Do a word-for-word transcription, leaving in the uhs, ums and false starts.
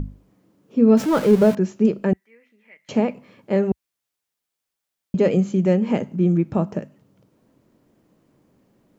He was not able to sleep until he had checked and a major incident had been reported.